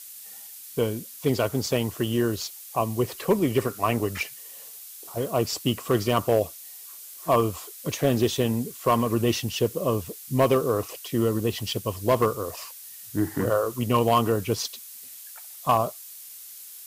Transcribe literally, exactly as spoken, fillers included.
the things I've been saying for years um, with totally different language. I, I speak, for example, of a transition from a relationship of Mother Earth to a relationship of Lover Earth, mm-hmm. where we no longer just uh,